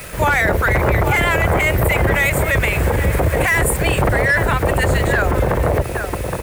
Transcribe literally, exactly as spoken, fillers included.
Choir for your ten out of ten synchronized swimming. Cast me for your competition show.